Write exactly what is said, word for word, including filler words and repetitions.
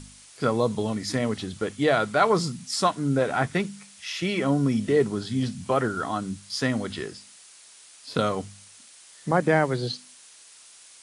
because I love bologna sandwiches. But yeah, that was something that I think she only did was use butter on sandwiches. So my dad was just